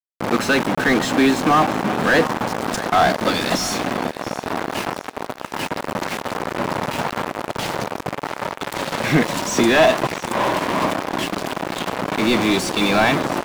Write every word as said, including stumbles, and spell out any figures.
Looks like you couldn't squeeze them off, right? Alright, look at this. See that? It gives you a skinny line.